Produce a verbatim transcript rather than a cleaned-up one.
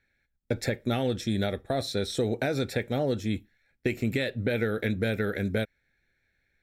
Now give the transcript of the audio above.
a technology, not a process. So as a technology, they can get better and better and better.